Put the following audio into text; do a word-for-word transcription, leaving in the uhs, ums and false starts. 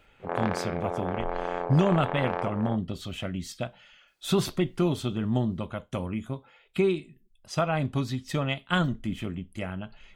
conservatori, non aperto al mondo socialista, sospettoso del mondo cattolico, che sarà in posizione anti-giolittiana,